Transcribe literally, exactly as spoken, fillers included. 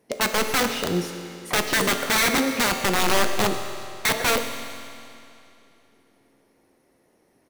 to other functions, such as a carbon calculator and